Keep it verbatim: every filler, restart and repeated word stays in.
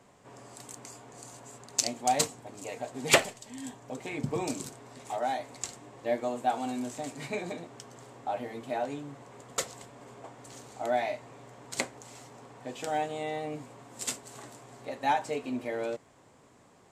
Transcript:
Lengthwise, if I can get it cut through there. Okay, boom. Alright. There goes that one in the sink. Out here in Cali. Alright. Cut your onion. Get that taken care of.